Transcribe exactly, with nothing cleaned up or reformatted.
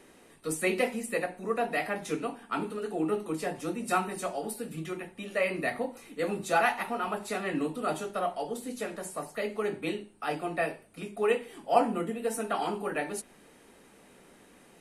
তো সেইটা কি সেটা পুরোটা দেখার জন্য আমি তোমাদেরকে অনুরোধ করছি, আর যদি জানতে চাও অবশ্যই ভিডিওটা টিল দ্য এন্ড দেখো, এবং যারা এখন আমার চ্যানেলে নতুন আছো তারা অবশ্যই চ্যানেলটা সাবস্ক্রাইব করে বেল আইকনটা ক্লিক করে অল নোটিফিকেশনটা অন করে রাখবে।